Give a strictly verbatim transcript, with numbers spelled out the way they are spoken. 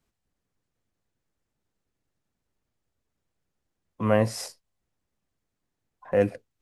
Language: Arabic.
ماشي. حلو.